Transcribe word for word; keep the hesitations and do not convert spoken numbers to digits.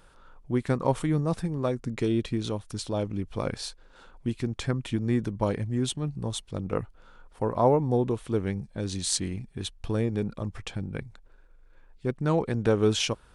We can offer you nothing like the gaieties of this lively place. We can tempt you neither by amusement nor splendor, for our mode of living, as you see, is plain and unpretending. Yet no endeavors shall